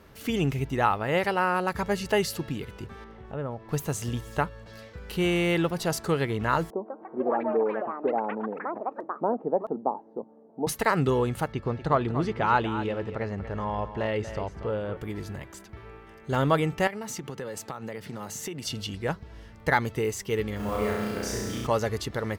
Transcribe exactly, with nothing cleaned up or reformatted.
feeling che ti dava era la, la capacità di stupirti. Avevamo questa slitta che lo faceva scorrere in alto, rivelando la tastiera numerica, ma anche verso il basso, mostrando infatti i controlli musicali, avete presente, no? Play, stop, previous, next. La memoria interna si poteva espandere fino a sedici giga tramite schede di memoria S D, cosa che ci permetteva